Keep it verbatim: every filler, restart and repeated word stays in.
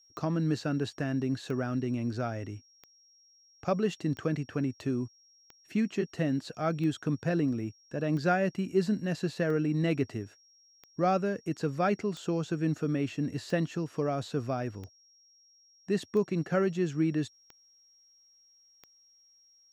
Common Misunderstandings Surrounding Anxiety. Published in twenty twenty-two, Future Tense argues compellingly that anxiety isn't necessarily negative. Rather, it's a vital source of information essential for our survival. This book encourages readers